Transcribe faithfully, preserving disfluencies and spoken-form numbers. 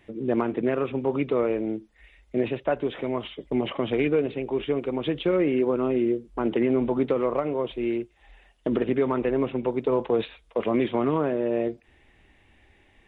de mantenernos un poquito en, en ese estatus que hemos, que hemos conseguido, en esa incursión que hemos hecho y bueno, y manteniendo un poquito los rangos y en principio mantenemos un poquito pues, pues lo mismo, ¿no? Eh,